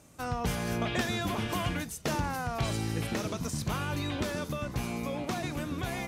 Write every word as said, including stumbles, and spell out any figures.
Any of a hundred styles. It's not about the smile you wear, but the way we make